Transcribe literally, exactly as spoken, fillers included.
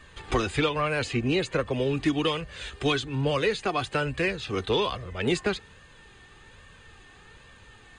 por decirlo de alguna manera, siniestra como un tiburón, pues molesta bastante, sobre todo a los bañistas